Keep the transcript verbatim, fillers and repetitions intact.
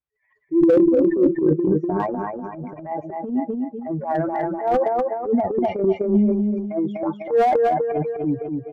relating to equipment size, capacity, environmental, inefficiency, and structural efficiency.